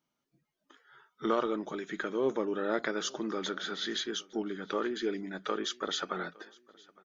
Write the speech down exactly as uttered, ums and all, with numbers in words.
L'òrgan qualificador valorarà cadascun dels exercicis obligatoris i eliminatoris per separat.